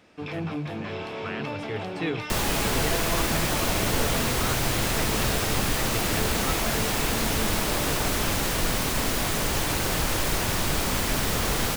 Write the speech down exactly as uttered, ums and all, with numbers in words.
My analyst here too.